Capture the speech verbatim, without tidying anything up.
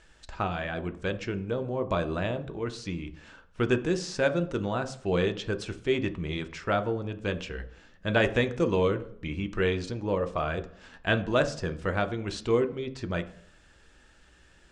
high, I would venture no more by land or sea, for that this seventh and last voyage had surfeited me of travel and adventure, and I thank the Lord, be he praised and glorified, and blessed him for having restored me to my